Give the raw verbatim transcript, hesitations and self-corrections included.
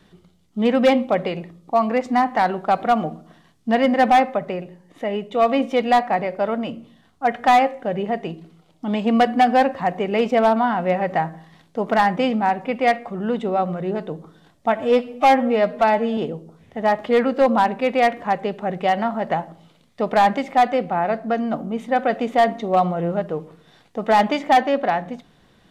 નીરુબેન પટેલ, કોંગ્રેસના તાલુકા પ્રમુખ નરેન્દ્રભાઈ પટેલ સહિત ચોવીસ જેટલા કાર્યકરોની અટકાયત કરી હતી અને હિંમતનગર ખાતે લઈ જવામાં આવ્યા હતા. તો પ્રાંતિજ માર્કેટયાર્ડ ખુલ્લું જોવા મળ્યું હતું, પણ એક પણ વેપારીઓ તથા ખેડૂતો માર્કેટયાર્ડ ખાતે ફરક્યા ન હતા. તો પ્રાંતિજ ખાતે ભારત બંધનો મિશ્ર પ્રતિસાદ જોવા મળ્યો હતો. તો પ્રાંતિજ ખાતે પ્રાંતિજ